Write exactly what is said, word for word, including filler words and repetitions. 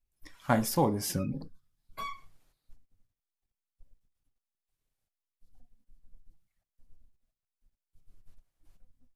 はい、そうですよね。